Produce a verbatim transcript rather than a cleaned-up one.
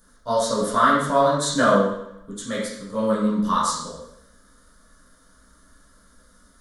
Also fine falling snow, which makes the going impossible.